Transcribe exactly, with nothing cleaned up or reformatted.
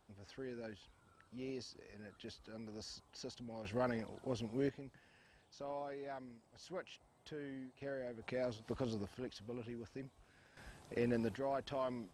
For three of those years, and it just, under the system I was running, it wasn't working. So I um, switched to carryover cows because of the flexibility with them. And in the dry time,